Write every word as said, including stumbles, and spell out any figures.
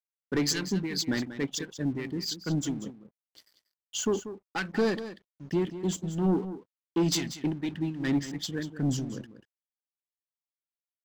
For example, there's manufacturer and there is consumer. So agar there is no agent in between manufacturer and consumer,